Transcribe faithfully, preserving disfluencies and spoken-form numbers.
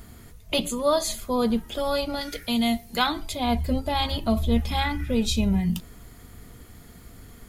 It was for deployment in a gun-attack company of the Tank Regiment.